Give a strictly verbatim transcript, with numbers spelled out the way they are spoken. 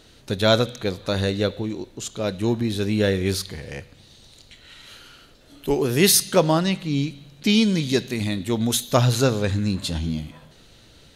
तजारत करता है या कोई उसका जो भी ज़रिया रिज़्क़ है। तो रिज़्क़ कमाने की तीन नीयतें हैं जो मुस्तहज़र रहनी चाहिए।